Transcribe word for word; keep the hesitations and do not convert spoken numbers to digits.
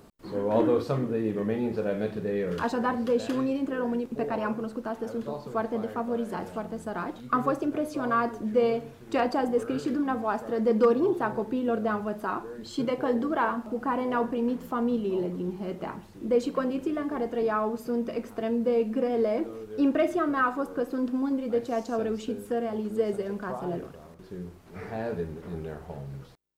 So, although some of the Romanians that I met today are... Așadar, deși unii dintre românii pe care i-am cunoscut astăzi sunt foarte defavorizați, foarte săraci, am fost impresionat de ceea ce ați descris și dumneavoastră, de dorința copiilor de a învăța și de căldura cu care ne-au primit familiile din Hetea. Deși condițiile în care trăiau sunt extrem de grele, impresia mea a fost că sunt mândri de ceea ce au reușit să realizeze în casele lor.